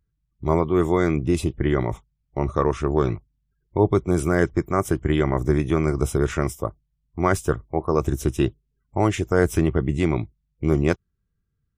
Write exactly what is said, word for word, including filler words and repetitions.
Молодой воин — десять приемов. Он хороший воин. Опытный знает пятнадцать приемов, доведенных до совершенства. Мастер — около тридцати. Он считается непобедимым, но нет.